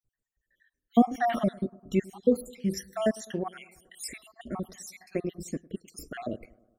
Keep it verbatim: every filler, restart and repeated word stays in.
Pompey divorced his first wife soon after settling in Saint Petersburg.